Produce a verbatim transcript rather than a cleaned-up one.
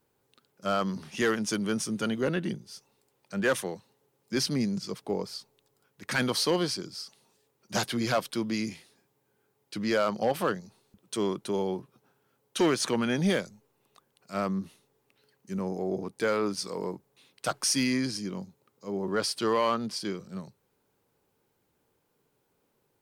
um, here in Saint Vincent and the Grenadines. And therefore, this means, of course, the kind of services that we have to be to be um, offering to, to tourists coming in here. Um, you know, our hotels, our taxis, you know, our restaurants, you, you know.